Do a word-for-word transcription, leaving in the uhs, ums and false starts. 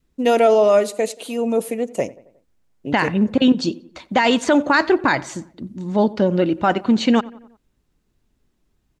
neurológicas que o meu filho tem. Tá, Entendeu? entendi. Daí são quatro partes. Voltando ali, pode continuar.